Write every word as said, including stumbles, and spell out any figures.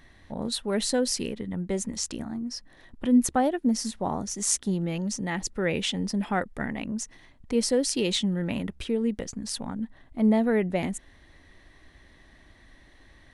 were associated in business dealings, but in spite of Missus Wallace's schemings and aspirations and heartburnings, the association remained a purely business one, and never advanced